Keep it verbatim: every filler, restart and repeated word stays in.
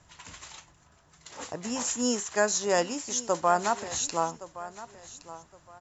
объясни скажи алисе чтобы она пришла